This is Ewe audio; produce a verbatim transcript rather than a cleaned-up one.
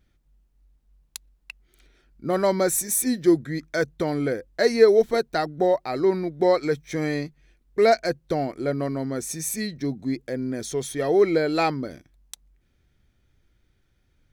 Nɔnɔme si si dzogoe etɔ̃ le eye woƒe tagbɔ alo nugbɔ le tsyɔ̃e kple etɔ̃ le nɔnɔme si si dzogoe ene susɔeawo le la me.